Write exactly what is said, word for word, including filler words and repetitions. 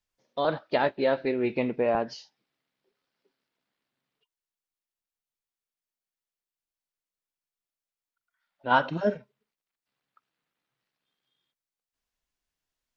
और क्या किया फिर वीकेंड पे आज? रात भर?